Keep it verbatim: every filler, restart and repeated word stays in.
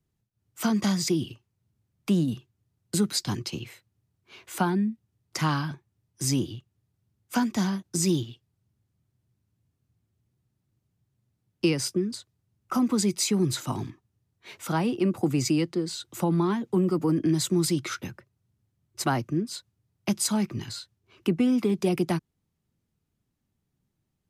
Fantasie. Die. Substantiv. Fan, ta, sie. Fantasie. Erstens. Kompositionsform. Frei improvisiertes, formal ungebundenes Musikstück. Zweitens. Erzeugnis. Gebilde der Gedanken.